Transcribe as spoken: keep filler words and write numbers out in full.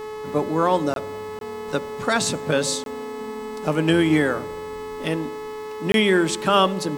but we're on the, the precipice of a new year. And New Year's comes and